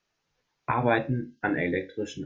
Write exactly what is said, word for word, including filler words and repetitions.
Arbeiten an elektrischen